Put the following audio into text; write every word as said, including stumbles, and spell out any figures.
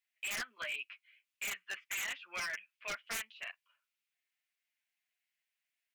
and lake is the Spanish word for friendship.